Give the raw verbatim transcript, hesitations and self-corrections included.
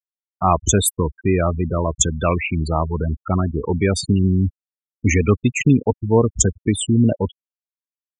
A přesto F I A vydala před dalším závodem v Kanadě objasnění, že dotyčný otvor předpisům neodpovídá.